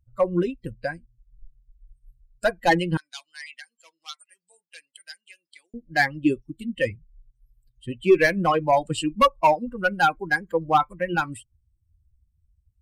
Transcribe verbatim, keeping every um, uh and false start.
công lý thực tế. Tất cả những hành động này đảng Cộng hòa có thể vô tình cho đảng Dân Chủ, đạn dược của chính trị. Sự chia rẽ nội bộ và sự bất ổn trong lãnh đạo của đảng Cộng hòa có thể làm